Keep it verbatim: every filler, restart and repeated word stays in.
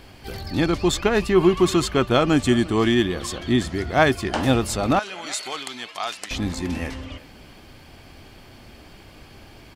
Не допускайте выпаса скота на территории леса. Избегайте нерационального использования пастбищных земель.